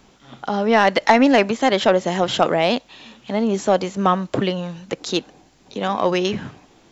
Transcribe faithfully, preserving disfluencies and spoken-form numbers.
Uh, yeah, th- I mean like beside the shop there's a health shop, right? And then you saw this mum pulling the kid, you know, away.